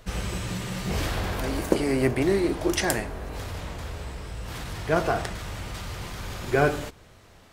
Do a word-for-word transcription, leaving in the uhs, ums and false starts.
E, e bine? Cu ce are? Gata. Gata.